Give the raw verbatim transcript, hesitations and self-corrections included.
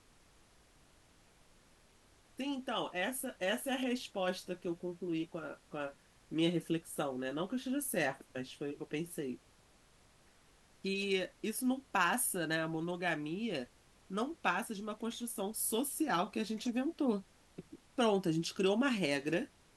Sim, então, essa, essa é a resposta que eu concluí com a, com a minha reflexão, né? Não que eu esteja certo, mas foi o que eu pensei. Que isso não passa, né? A monogamia não passa de uma construção social que a gente inventou. Pronto, a gente criou uma regra